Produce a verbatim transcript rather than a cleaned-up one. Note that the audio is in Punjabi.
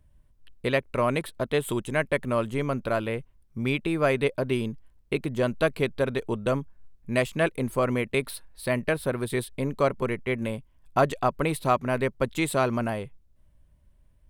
ਇਲੈਕਟ੍ਰੌਨਿਕਸ ਅਤੇ ਸੂਚਨਾ ਟੈਕਨੋਲੋਜੀ ਮੰਤਰਾਲੇ ਮੀਟੀਵਾਈ ਦੇ ਅਧੀਨ ਇੱਕ ਜਨਤਕ ਖੇਤਰ ਦੇ ਉੱਦਮ ਨੈਸ਼ਨਲ ਇਨਫੋਰਮੈਟਿਕਸ ਸੈਂਟਰ ਸਰਵਿਸਿਜ਼ ਇਨਕਾਰਪੋਰੇਟਿਡ ਨੇ ਅੱਜ ਆਪਣੀ ਸਥਾਪਨਾ ਦੇ ਪੱਚੀ ਸਾਲ ਮਨਾਏ।